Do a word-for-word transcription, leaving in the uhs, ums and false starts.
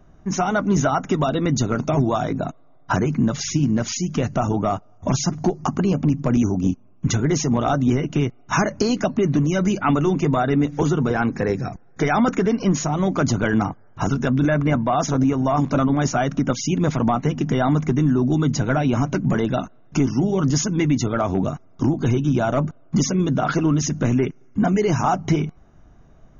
इंसान अपनी जात के बारे में झगड़ता हुआ आएगा, हर एक नफसी नफसी कहता होगा और सबको अपनी अपनी पड़ी होगी। झगड़े से मुराद यह है कि हर एक अपने दुनियावी अमलों के बारे में उज़्र बयान करेगा। क़यामत के दिन इंसानों का झगड़ना, हजरत अब्दुल्लाह इब्न अब्बास रज़ियल्लाहु तआला अन्हुमा इस आयत की तफसीर में फरमाते हैं कि क़यामत के दिन लोगों में झगड़ा यहाँ तक बढ़ेगा कि रूह और जिस्म में भी झगड़ा होगा। रूह कहेगी, या रब, जिस्म में दाखिल होने से पहले न मेरे हाथ थे